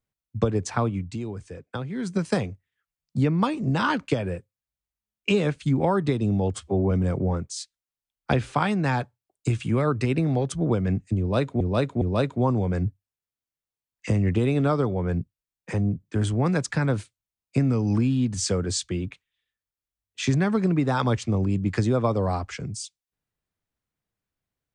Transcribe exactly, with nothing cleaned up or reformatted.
but it's how you deal with it. Now, here's the thing. You might not get it if you are dating multiple women at once. I find that if you are dating multiple women and you like you like you like one woman and you're dating another woman and there's one that's kind of in the lead, so to speak, she's never going to be that much in the lead because you have other options.